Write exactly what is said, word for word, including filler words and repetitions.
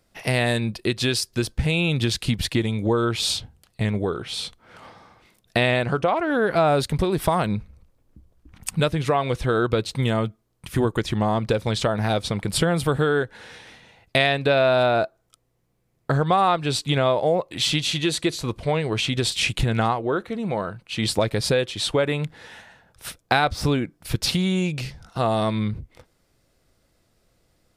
And it just, this pain just keeps getting worse and worse. And her daughter uh, is completely fine. Nothing's wrong with her, but, you know, if you work with your mom, definitely starting to have some concerns for her. And uh, her mom just, you know, she she just gets to the point where she just, she cannot work anymore. She's, like I said, she's sweating, f- absolute fatigue. Um,